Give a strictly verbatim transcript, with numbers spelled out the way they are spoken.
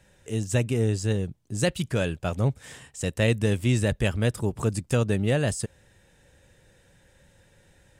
Zapicole, pardon. Cette aide vise à permettre aux producteurs de miel à se